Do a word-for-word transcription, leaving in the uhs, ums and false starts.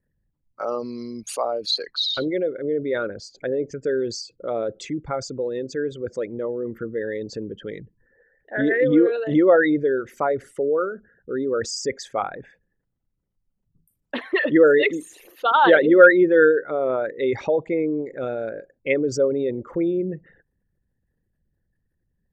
Um, five, six. I'm gonna I'm gonna be honest. I think that there's uh, two possible answers with like no room for variance in between. All you, right, you, what are they? You are either five four or you are six five. You are six five. Yeah, you are either uh, a hulking uh, Amazonian queen,